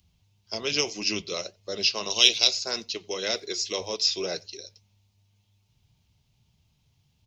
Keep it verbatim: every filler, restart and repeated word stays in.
همه جا وجود دارد و نشانه‌هایی هستند که باید اصلاحات صورت گیرد.